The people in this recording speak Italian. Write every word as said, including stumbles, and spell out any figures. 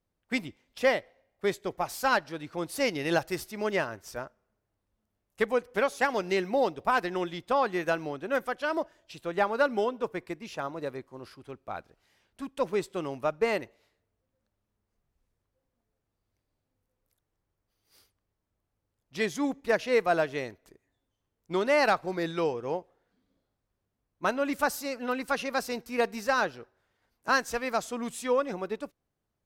Quindi c'è questo passaggio di consegne nella testimonianza, che vuol, però siamo nel mondo, Padre non li toglie dal mondo, e noi facciamo, ci togliamo dal mondo perché diciamo di aver conosciuto il Padre. Tutto questo non va bene. Gesù piaceva alla gente, non era come loro, ma non li, fa se- non li faceva sentire a disagio, anzi aveva soluzioni, come ho detto,